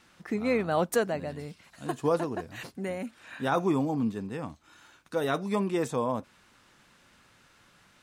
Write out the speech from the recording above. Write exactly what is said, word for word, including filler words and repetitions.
금요일만 아, 어쩌다가 네. 네. 아니, 좋아서 그래요. 네. 야구 용어 문제인데요. 그러니까 야구 경기에서